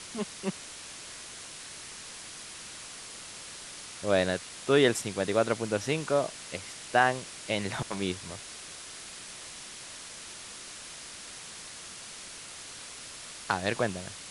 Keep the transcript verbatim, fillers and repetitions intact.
Bueno, tú y el cincuenta y cuatro punto cinco están en lo mismo. A ver, cuéntame.